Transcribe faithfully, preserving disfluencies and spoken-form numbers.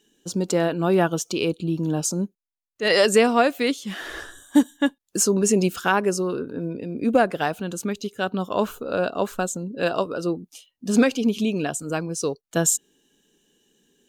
das mit der Neujahresdiät liegen lassen. Sehr häufig ist so ein bisschen die Frage so im, im Übergreifenden, das möchte ich gerade noch auf, äh, auffassen, äh, auf, also das möchte ich nicht liegen lassen, sagen wir es so, dass